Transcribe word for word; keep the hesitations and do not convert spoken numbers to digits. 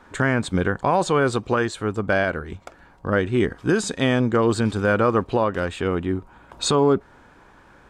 transmitter also has a place for the battery right here. This end goes into that other plug I showed you, so it